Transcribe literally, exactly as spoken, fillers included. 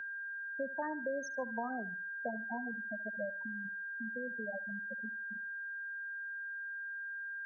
They find days for boring, spent only because of their time, enthusiasm for history.